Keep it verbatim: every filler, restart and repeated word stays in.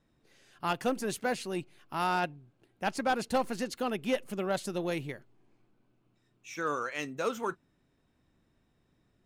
Uh, Clemson especially, uh, that's about as tough as it's going to get for the rest of the way here. Sure, and those were